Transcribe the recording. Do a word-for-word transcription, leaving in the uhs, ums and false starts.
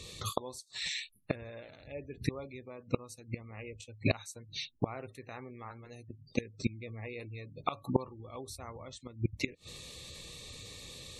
خلاص آه قادر تواجه بقى الدراسة الجامعية بشكل أحسن، وعارف تتعامل مع المناهج الجامعية اللي هي أكبر وأوسع وأشمل بكتير